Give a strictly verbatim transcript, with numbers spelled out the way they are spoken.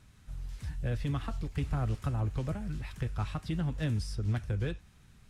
في محطة القطار القلعة الكبرى. الحقيقة حطيناهم أمس المكتبات